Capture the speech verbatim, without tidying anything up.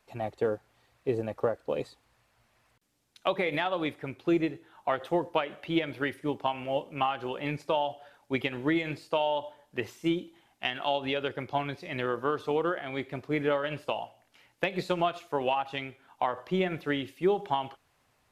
connector is in the correct place. Okay, now that we've completed our TorqueBite P M three fuel pump mo module install, we can reinstall the seat and all the other components in the reverse order, and we've completed our install. Thank you so much for watching our P M three fuel pump